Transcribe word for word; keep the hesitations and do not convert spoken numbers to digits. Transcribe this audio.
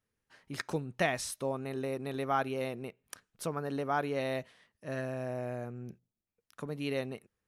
il contesto nelle, nelle varie, ne, insomma, nelle varie, eh, come dire, ne,